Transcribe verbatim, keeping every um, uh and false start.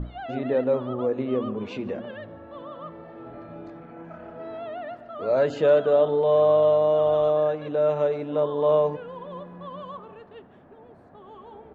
تجد له وليا مرشدا وأشهد أن لا إله إلا الله